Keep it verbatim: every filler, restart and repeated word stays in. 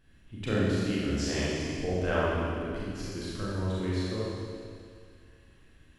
He turned to Steve and Sam as he pulled down the peaks of his primrose waistcoat.